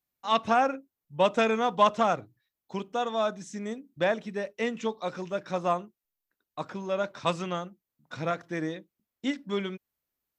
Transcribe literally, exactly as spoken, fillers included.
atar, batarına batar. Kurtlar Vadisi'nin belki de en çok akılda kazan, akıllara kazınan karakteri ilk bölüm